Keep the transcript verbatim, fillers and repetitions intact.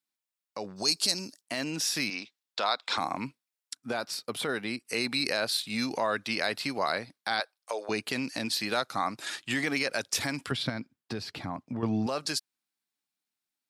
awaken n c dot com. That's absurdity, A B S U R D I T Y, at awaken n c dot com. You're going to get a ten percent discount. We'd love to